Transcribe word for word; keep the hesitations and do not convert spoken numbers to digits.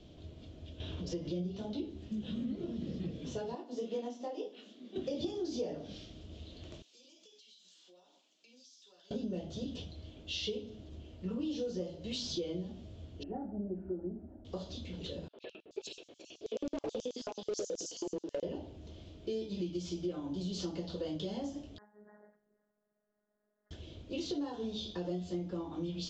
Vous êtes bien détendu? Ça va? Vous êtes bien installé? Eh bien, nous y allons. Il était une fois une histoire énigmatique chez Louis-Joseph Bussienne, l'un des népholotes horticulteurs. Et il est décédé en dix-huit cent quatre-vingt-quinze. Il se marie à vingt-cinq ans en mille huit cent